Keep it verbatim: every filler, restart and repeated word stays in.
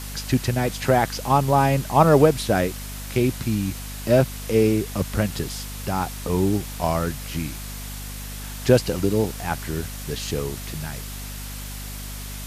to tonight's tracks online on our website, k p f a apprentice dot org. Just a little after the show tonight.